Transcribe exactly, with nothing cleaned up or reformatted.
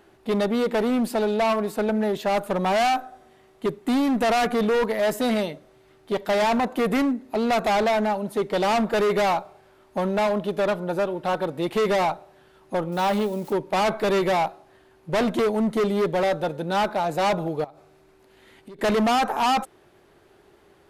कि नबी करीम सल्लल्लाहु अलैहि वसल्लम ने इरशाद फरमाया कि तीन तरह के लोग ऐसे हैं कि क़यामत के दिन अल्लाह ताला ना उनसे कलाम करेगा और ना उनकी तरफ नज़र उठाकर देखेगा और ना ही उनको पाक करेगा, बल्कि उनके लिए बड़ा दर्दनाक अज़ाब होगा। ये कलिमात आप